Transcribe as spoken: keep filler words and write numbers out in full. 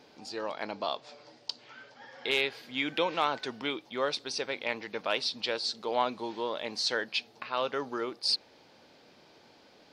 zero and above. If you don't know how to root your specific Android device, just go on Google and search how to root